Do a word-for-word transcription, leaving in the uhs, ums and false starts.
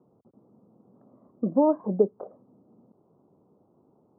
بوحدك.